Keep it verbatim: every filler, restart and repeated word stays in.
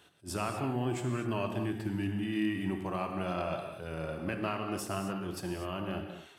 Zakon o bolničnem vrednotenju temelji in uporablja eh, mednarodne standarde ocenjevanja,